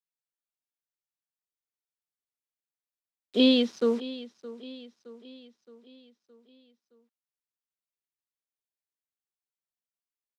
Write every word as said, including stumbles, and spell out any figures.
Isso, isso, isso, isso, isso, isso.